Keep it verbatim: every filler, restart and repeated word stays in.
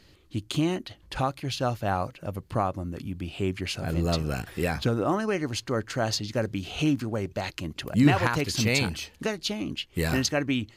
You can't talk yourself out of a problem that you behaved yourself I into. I love that, yeah. So the only way to restore trust is you got to behave your way back into it. You and that have will take to some change. Time. You got to change. Yeah. And it's got to be